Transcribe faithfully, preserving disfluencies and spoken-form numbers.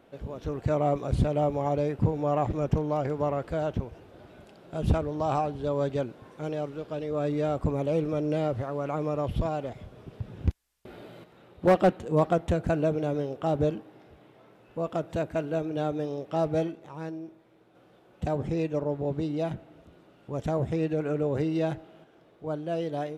إخوة الكرام، السلام عليكم ورحمة الله وبركاته. أسأل الله عز وجل أن يرزقني وإياكم العلم النافع والعمل الصالح. وقد, وقد تكلمنا من قبل وقد تكلمنا من قبل عن توحيد الربوبية وتوحيد الألوهية، والليلة إن